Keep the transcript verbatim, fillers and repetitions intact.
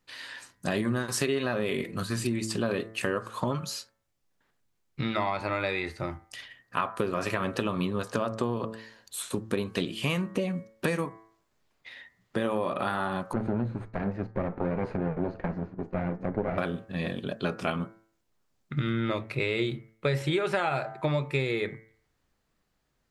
Hay una serie, la de, no sé si viste la de Sherlock Holmes. No, esa no la he visto. Ah, pues básicamente lo mismo. Este vato súper inteligente, pero, pero ah, consume sustancias para poder resolver los casos. Está, está curada el- el- la, la trama. Mm, ok. Pues sí, o sea, como que